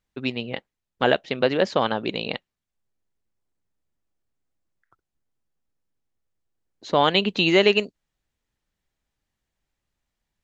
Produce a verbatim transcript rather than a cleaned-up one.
भी नहीं है, मतलब सिंपल सी बात, सोना भी नहीं है। सोने की चीज है लेकिन